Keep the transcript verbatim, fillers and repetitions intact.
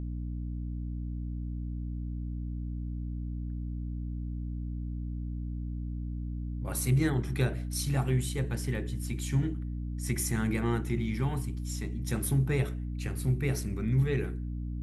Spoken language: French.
Bon, c'est bien en tout cas, s'il a réussi à passer la petite section, c'est que c'est un gamin intelligent, c'est qu'il tient de son père. Il tient de son père, c'est une bonne nouvelle.